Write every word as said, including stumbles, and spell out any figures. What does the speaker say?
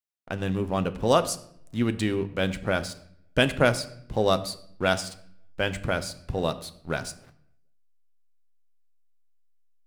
and then move on to pull-ups, you would do bench press, bench press, pull-ups, rest, bench press, pull-ups, rest.